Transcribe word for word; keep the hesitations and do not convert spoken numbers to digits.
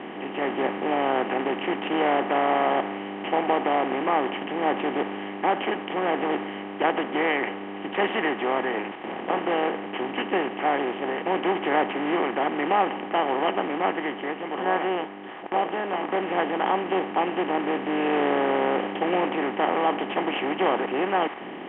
이제 어 단대 주티야다 총보다 미망 주통야 저도 나 주통야 저 야도게 자신을 좋아해. 근데 중주제 차이에서 뭐 독자가 중요를 다 미망 따고 와서 미망들이 계속 뭐라고 나는 건사진 암도 암도 단대디 통원지를 따라도 전부 쉬우죠. 얘나